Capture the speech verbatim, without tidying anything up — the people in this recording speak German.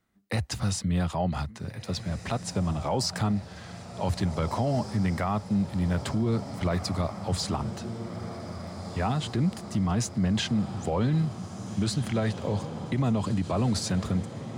etwas mehr Raum hatte, etwas mehr Platz, wenn man raus kann, auf den Balkon, in den Garten, in die Natur, vielleicht sogar aufs Land. Ja, stimmt, die meisten Menschen wollen, müssen vielleicht auch immer noch in die Ballungszentren